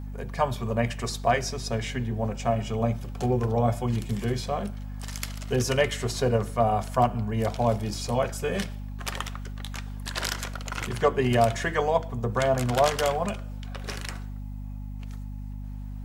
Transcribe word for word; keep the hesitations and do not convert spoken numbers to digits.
It comes with an extra spacer, so should you want to change the length of pull of the rifle, you can do so. There's an extra set of uh, front and rear high-vis sights there. You've got the uh, trigger lock with the Browning logo on it.